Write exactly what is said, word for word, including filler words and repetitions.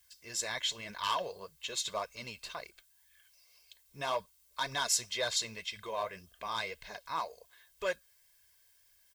is actually an owl of just about any type. Now, I'm not suggesting that you go out and buy a pet owl, but